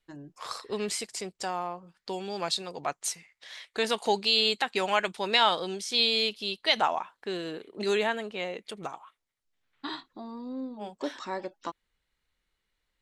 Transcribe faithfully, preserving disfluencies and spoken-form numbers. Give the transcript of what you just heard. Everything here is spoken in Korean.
음. 음식 진짜 너무 맛있는 거 맞지? 그래서 거기 딱 영화를 보면 음식이 꽤 나와. 그 요리하는 게 좀 나와. 어, 어, 꼭 봐야겠다.